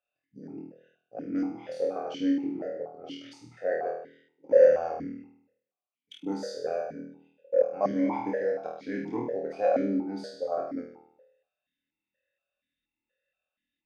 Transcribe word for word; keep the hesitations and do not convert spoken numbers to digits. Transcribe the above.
يعني إنه حصل على مشاكل ما كناش أحسن حاجة. آمم بس يعني مرّة واحدة كده أنت بتلاقي drop وبتلاقي كل الناس باعت لك.